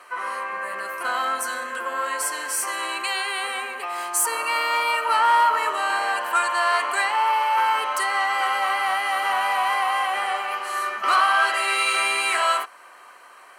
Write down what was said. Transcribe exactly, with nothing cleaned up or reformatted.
When a thousand voices singing, singing while we work for that great day. Body of